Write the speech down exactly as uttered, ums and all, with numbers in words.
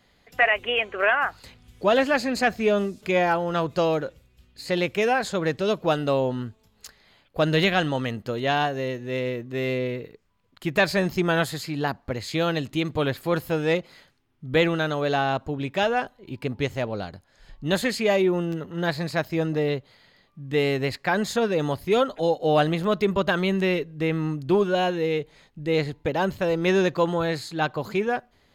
estar aquí en tu programa. ¿Cuál es la sensación que a un autor se le queda, sobre todo cuando, cuando llega el momento ya de, de, de quitarse encima, no sé si la presión, el tiempo, el esfuerzo de ver una novela publicada y que empiece a volar? No sé si hay un, una sensación de, de descanso, de emoción o, o al mismo tiempo también de, de duda, de, de esperanza, de miedo de cómo es la acogida.